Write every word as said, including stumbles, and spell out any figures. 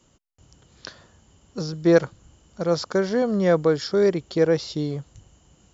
сбер расскажи мне о большой реке россии